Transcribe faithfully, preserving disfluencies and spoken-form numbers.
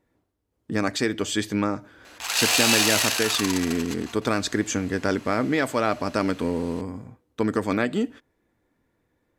για να ξέρει το σύστημα σε ποια μεριά θα πέσει το transcription και τα λοιπά. Μία φορά πατάμε το, το μικροφωνάκι